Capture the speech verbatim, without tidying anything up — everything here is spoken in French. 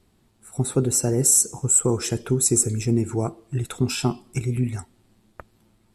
François de Sales reçoit au château ses amis genevois, les Tronchin et les Lullin.